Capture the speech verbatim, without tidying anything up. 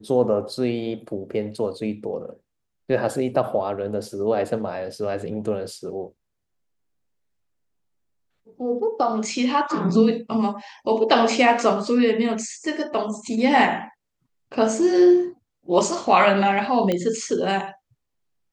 做的最普遍、做的最多的，就它是一道华人的食物，还是马来人的食物，还是印度人的食物？我不懂其他种族，哦，我不懂其他种族有没有吃这个东西呀、可是我是华人嘛，然后我每次吃的啊